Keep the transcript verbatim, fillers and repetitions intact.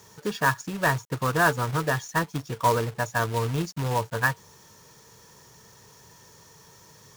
شخصی و استفاده از آنها در سطحی که قابل تصور نیست موافقت